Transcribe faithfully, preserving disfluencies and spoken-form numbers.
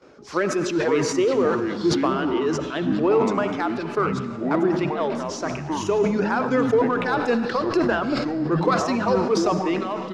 For instance, you have a sailor whose bond is, I'm loyal to my captain first, everything else second. So you have their former captain come to them requesting help with something